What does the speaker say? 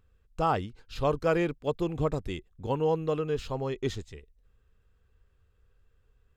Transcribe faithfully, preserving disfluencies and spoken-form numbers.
তাই সরকারের পতন ঘটাতে গণআন্দোলনের সময় এসেছে